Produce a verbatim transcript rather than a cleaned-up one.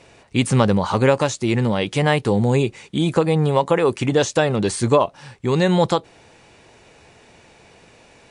いつまでもはぐらかしているのはいけないと思い、いい加減に別れを切り出したいのですが、よねんも経って